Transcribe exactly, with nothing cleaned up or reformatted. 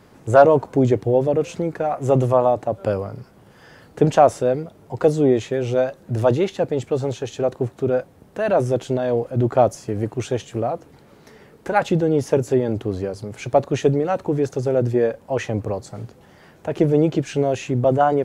Za rok pójdzie połowa rocznika, za dwa lata pełen. Tymczasem okazuje się, że dwadzieścia pięć procent sześciolatków, które teraz zaczynają edukację w wieku sześciu lat, traci do niej serce i entuzjazm. W przypadku siedmiolatków jest to zaledwie osiem procent. Takie wyniki przynosi badanie